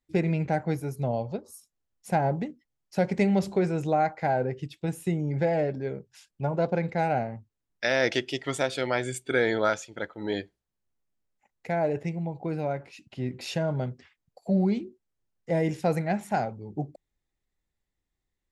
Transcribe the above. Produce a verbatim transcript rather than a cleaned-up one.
experimentar coisas novas, sabe? Só que tem umas coisas lá, cara, que tipo assim, velho, não dá pra encarar. É, o que, que, que você achou mais estranho lá, assim, pra comer? Cara, tem uma coisa lá que, que que chama cuy, e aí eles fazem assado. O